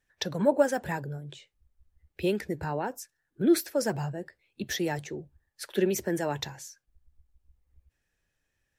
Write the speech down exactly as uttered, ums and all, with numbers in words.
czego mogła zapragnąć. Piękny pałac, mnóstwo zabawek i przyjaciół, z którymi spędzała czas.